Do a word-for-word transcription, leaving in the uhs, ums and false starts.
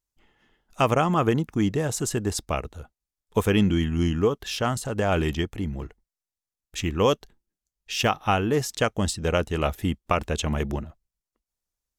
Avram a venit cu ideea să se despartă, oferindu-i lui Lot șansa de a alege primul. Și Lot și-a ales ce a considerat el a fi partea cea mai bună.